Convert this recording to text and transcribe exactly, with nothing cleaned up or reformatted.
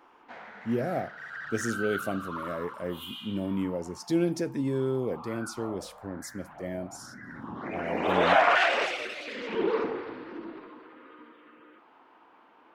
Yeah, this is really fun for me. I, I've known you as a student at the U, a dancer with Shapiro and Smith Dance. Uh,